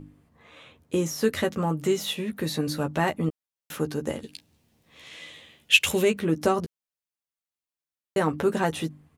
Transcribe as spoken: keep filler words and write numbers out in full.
et secrètement déçue que ce ne soit pas une photo d'elle. Je trouvais que le tort de un peu gratuit